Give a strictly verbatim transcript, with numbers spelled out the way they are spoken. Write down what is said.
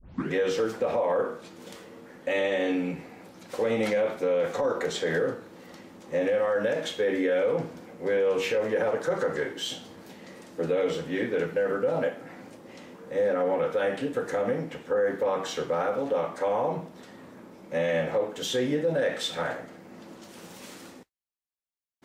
Gizzard, the heart, and cleaning up the carcass here. And in our next video, we'll show you how to cook a goose, for those of you that have never done it. And I want to thank you for coming to prairie fox survival dot com, and hope to see you the next time.